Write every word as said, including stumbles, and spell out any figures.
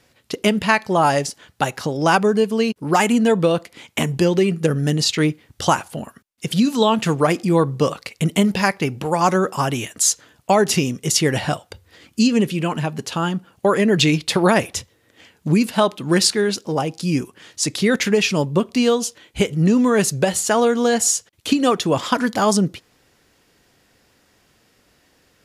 to impact lives by collaboratively writing their book and building their ministry platform. If you've longed to write your book and impact a broader audience, our team is here to help, even if you don't have the time or energy to write. We've helped riskers like you secure traditional book deals, hit numerous bestseller lists, keynote to one hundred thousand people,